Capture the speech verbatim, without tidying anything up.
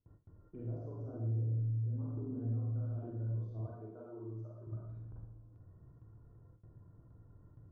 Erasotzaileek emakumeen aurka jarritako salaketak gurutzatu gabe.